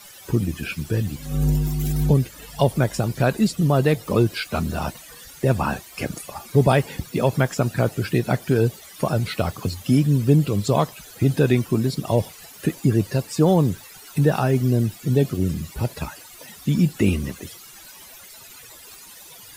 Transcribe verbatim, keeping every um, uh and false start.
politischen Berlin. Und Aufmerksamkeit ist nun mal der Goldstandard der Wahlkämpfer. Wobei die Aufmerksamkeit besteht aktuell vor allem stark aus Gegenwind und sorgt hinter den Kulissen auch für Irritation in der eigenen, in der Grünen Partei. Die Idee nämlich,